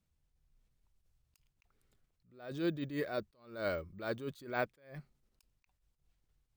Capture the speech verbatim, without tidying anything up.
Blazoɖiɖi etɔ̃ le bladzotsi la te.